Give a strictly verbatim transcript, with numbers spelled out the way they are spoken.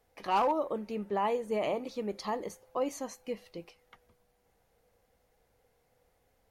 graue und dem Blei sehr ähnliche Metall ist äußerst giftig.